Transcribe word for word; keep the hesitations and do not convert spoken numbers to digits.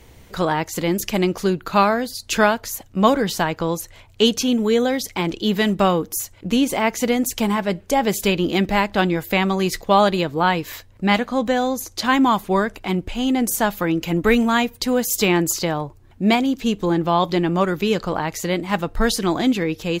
Vehicle accidents can include cars, trucks, motorcycles, eighteen-wheelers, and even boats. These accidents can have a devastating impact on your family's quality of life. Medical bills, time off work, and pain and suffering can bring life to a standstill. Many people involved in a motor vehicle accident have a personal injury case